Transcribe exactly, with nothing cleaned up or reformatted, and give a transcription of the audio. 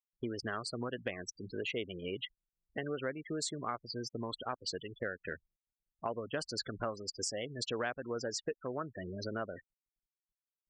He was now somewhat advanced into the shaving age, and was ready to assume offices the most opposite in character. Although justice compels us to say Mister Rapid was as fit for one thing as another.